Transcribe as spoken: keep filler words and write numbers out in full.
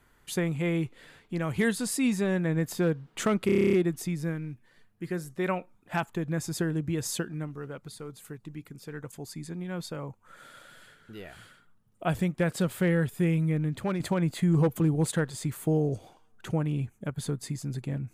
saying, hey, you know, here's the season and it's a truncated season, because they don't have to necessarily be a certain number of episodes for it to be considered a full season, you know? So yeah, I think that's a fair thing. And in twenty twenty-two, hopefully we'll start to see full twenty episode seasons again.